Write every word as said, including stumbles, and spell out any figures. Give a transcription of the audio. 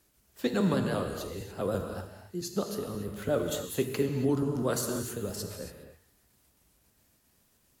Phenomenology, however, is not the only approach to thinking in modern Western philosophy.